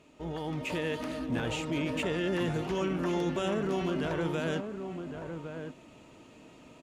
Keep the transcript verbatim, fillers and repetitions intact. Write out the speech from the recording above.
که نشمی که گل رو برم در ود